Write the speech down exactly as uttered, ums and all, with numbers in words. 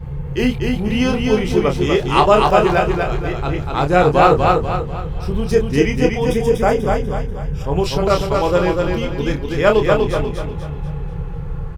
এই কুরিয়ার পরিষেবাকে আবার কাজে লাগাতে আমি হাজার বার বার শুধু যে দেরিতে পৌঁছেছে তাই সমস্যাটার সমাধানের প্রতি ওদের খেয়ালও কেন